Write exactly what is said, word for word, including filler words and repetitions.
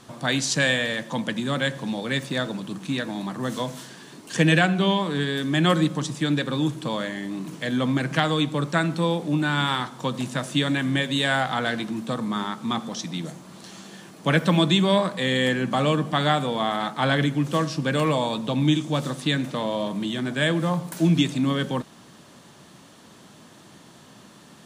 países competidores como Grecia, como Turquía, como Marruecos, generando eh, menor disposición de productos en, en los mercados y, por tanto, unas cotizaciones medias al agricultor más, más positivas. Por estos motivos, el valor pagado a, al agricultor superó los dos mil cuatrocientos millones de euros, un diecinueve por ciento.